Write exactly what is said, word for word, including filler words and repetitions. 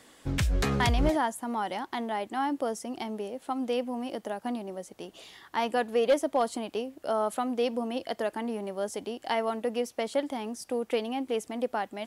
My name is Astha Maurya and right now I am pursuing M B A from Devbhoomi Uttarakhand University. I got various opportunities uh, from Devbhoomi Uttarakhand University. I want to give special thanks to Training and Placement Department